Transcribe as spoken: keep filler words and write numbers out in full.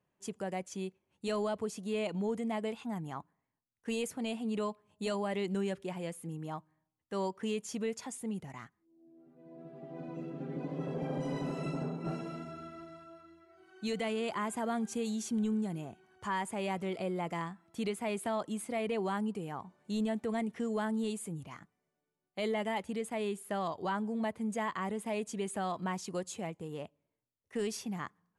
집과 같이 여호와 보시기에 모든 악을 행하며 그의 손의 행위로 여호와를 노엽게 하였음이며 또 그의 집을 쳤음이더라. 유다의 아사왕 제이십육 년에 바아사의 아들 엘라가 디르사에서 이스라엘의 왕이 되어 이 년 동안 그 왕위에 있으니라. 엘라가 디르사에 있어 왕궁 맡은 자 아르사의 집에서 마시고 취할 때에 그 신하